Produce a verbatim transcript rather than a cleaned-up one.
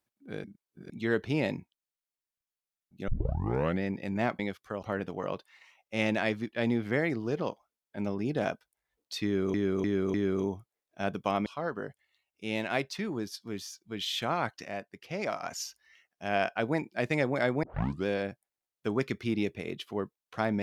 uh, European, you know, and in, in that wing of Pearl part of the world. And I I knew very little in the lead up to, to, to uh, the bombing of Harbor. And I too was was was shocked at the chaos. Uh, I went. I think I went. I went to the the Wikipedia page for Prime